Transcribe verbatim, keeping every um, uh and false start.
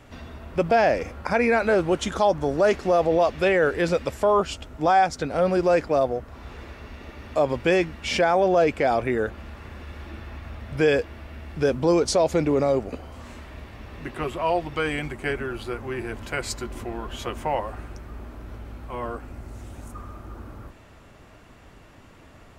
The bay. How do you not know what you call the lake level up there isn't the first, last, and only lake level of a big shallow lake out here that that blew itself into an oval? Because all the bay indicators that we have tested for so far are